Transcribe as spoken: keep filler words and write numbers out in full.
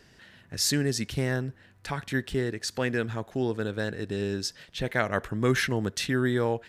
As soon as you can, talk to your kid, explain to them how cool of an event it is, check out our promotional material,